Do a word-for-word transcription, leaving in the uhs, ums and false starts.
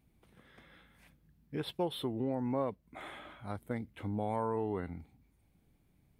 It's supposed to warm up, I think, tomorrow and